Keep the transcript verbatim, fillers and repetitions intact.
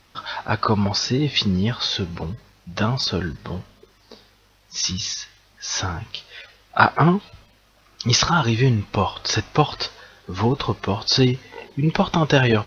à commencer et finir ce bond d'un seul bond. six, cinq. À un, il sera arrivé une porte. Cette porte, votre porte, c'est une porte intérieure.